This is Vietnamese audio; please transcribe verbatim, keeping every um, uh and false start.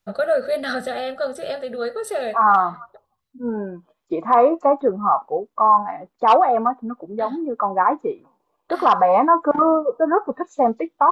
Có có lời khuyên nào cho em không chứ em thấy đuối quá trời. À, ừm, chị thấy cái trường hợp của con à, cháu em á thì nó cũng giống như con gái chị. Tức là bé nó cứ nó rất là thích xem TikTok